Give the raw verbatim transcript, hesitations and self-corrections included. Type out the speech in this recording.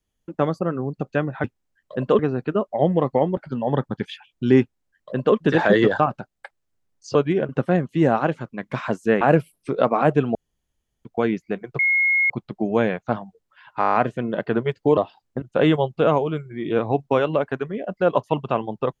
انت مثلا وانت بتعمل حاجه، انت قلت زي كده، عمرك عمرك ان عمرك ما تفشل. ليه؟ انت قلت دي دي الحته حقيقة. بتاعتك. الصوره دي انت فاهم فيها، عارف هتنجحها ازاي، عارف ابعاد الموضوع كويس، لان انت كنت جواه فاهمه. عارف ان اكاديميه كوره صح. في اي منطقه، هقول ان هوبا يلا اكاديميه، هتلاقي الاطفال بتاع المنطقه